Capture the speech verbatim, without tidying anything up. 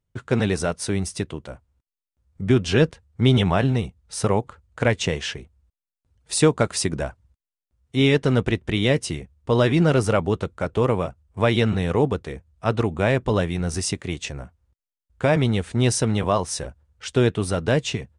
канализацию института. Бюджет минимальный, срок кратчайший. Все как всегда. И это на предприятии, половина разработок которого военные роботы, а другая половина засекречена. Каменев не сомневался, что эту задачу